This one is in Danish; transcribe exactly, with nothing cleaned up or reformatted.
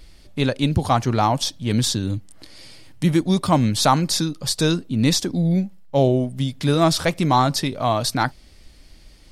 eller ind på Radio Louds hjemmeside. Vi vil udkomme samme tid og sted i næste uge, og vi glæder os rigtig meget til at snakke